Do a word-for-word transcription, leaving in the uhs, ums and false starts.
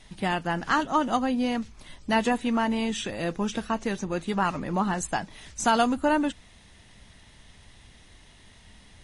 کردن. الان آقای نجفی منش پشت خط ارتباطی برنامه ما هستن. سلام میکنم به